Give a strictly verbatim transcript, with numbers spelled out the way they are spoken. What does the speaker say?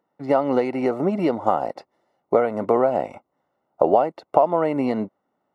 young lady of medium height, wearing a beret, a white Pomeranian